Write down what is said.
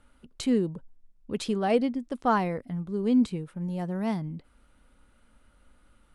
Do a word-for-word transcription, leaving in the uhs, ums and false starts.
tube, which he lighted the fire and blew into from the other end.